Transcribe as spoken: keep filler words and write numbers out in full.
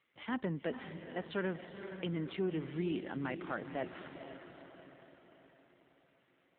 happened, but that's sort of an intuitive read on my part, that